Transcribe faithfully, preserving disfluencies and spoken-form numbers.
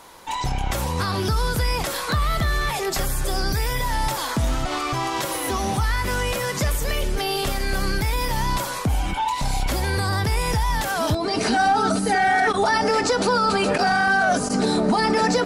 I'm losing my mind just a little. So why don't you just meet me in the middle? In the middle. Pull me closer. Why don't you pull me close? Why don't you